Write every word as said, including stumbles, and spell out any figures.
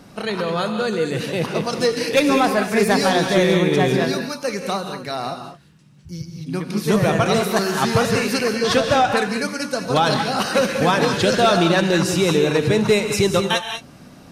Renovando el L L. Aparte, tengo más sorpresas para ustedes, muchachos. Me dio cuenta que estabas acá. Y, y no quise... No, pero aparte, aparte yo estaba... Terminó con esta puerta. Juan, Juan, yo estaba mirando el cielo y de repente siento...